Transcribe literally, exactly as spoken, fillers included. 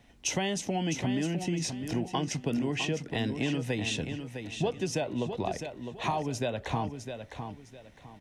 Transforming communities through entrepreneurship and innovation. What does that look like? How is that accomplished?